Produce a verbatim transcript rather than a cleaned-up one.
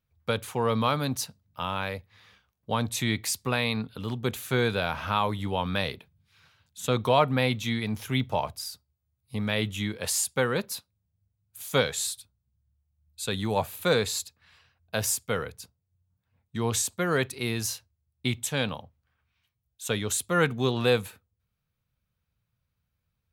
But for a moment, I want to explain a little bit further how you are made. So God made you in three parts. He made you a spirit first. So you are first a spirit. Your spirit is eternal. So your spirit will live